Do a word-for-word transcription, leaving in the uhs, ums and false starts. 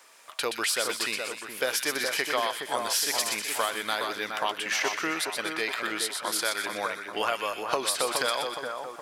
October seventeenth. Festivities kick off on the sixteenth, Friday night with impromptu strip cruise and a day cruise on Saturday morning. We'll have a host hotel.